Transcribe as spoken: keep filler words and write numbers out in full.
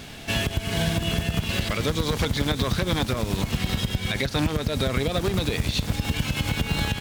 Per a tots els afeccionats al heavy metal, aquesta novetat arribada avui mateix.